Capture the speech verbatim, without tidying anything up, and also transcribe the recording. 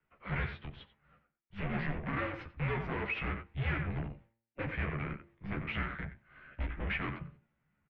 Chrystus złożył raz na zawsze jedną ofiarę za grzechy i usiadł